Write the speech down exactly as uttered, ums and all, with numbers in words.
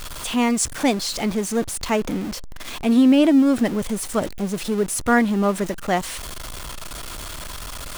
His hands clenched and his lips tightened, and he made a movement with his foot as if he would spurn him over the cliff.